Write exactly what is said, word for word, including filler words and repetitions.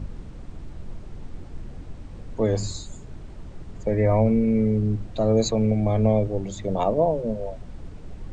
Pues sería un, tal vez un humano evolucionado, o